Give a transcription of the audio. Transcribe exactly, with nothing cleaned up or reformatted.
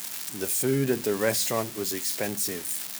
The food at the restaurant was expensive.